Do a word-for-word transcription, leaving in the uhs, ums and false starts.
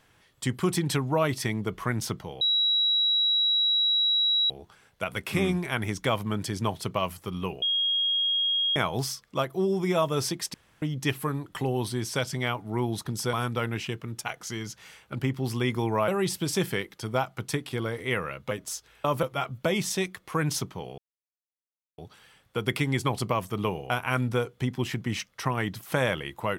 To put into writing the principle that the king mm. and his government is not above the law. Else, like all the other sixty-three different clauses setting out rules concerning land ownership and taxes and people's legal rights, very specific to that particular era, but it's of that basic principle that the king is not above the law and that people should be tried fairly, quote,